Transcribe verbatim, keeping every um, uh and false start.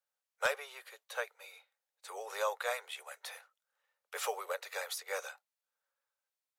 Maybe you could take me to all the old games you went to, before we went to games together.